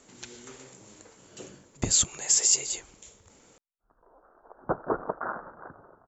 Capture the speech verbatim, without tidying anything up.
безумные соседи.